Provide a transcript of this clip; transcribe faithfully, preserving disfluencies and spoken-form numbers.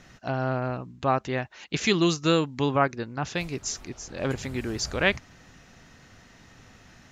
Uh, but yeah, if you lose the bulwark, then nothing. It's it's everything you do is correct.